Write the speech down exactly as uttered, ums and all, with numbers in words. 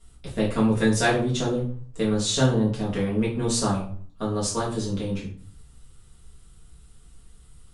If they come within sight of each other, they must shun an encounter and make no sign, unless life is in danger.